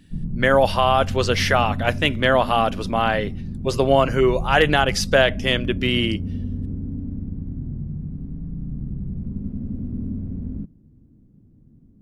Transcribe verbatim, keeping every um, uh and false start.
Merrill Hodge was a shock. I think Merrill Hodge was my was the one who I did not expect him to be.